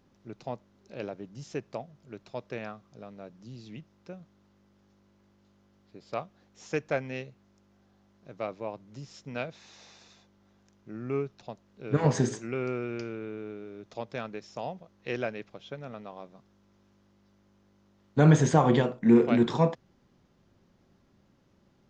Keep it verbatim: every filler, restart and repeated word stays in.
Le trente, elle avait dix-sept ans. Le trente et un, elle en a dix-huit. C'est ça. Cette année, elle va avoir dix-neuf. Le, trente, euh, non, le trente et un décembre. Et l'année prochaine, elle en aura vingt. Non, mais c'est ça, regarde. Le, ouais. le trente